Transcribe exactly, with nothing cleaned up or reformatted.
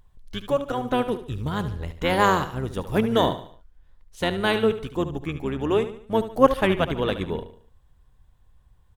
Ticket কাউণ্টাৰটো ইমান লেতেৰা আৰু জঘন্য। চেন্নাইলৈ টিকট বুকিং কৰিবলৈ মই ক'ত শাৰী পাতিব লাগিব?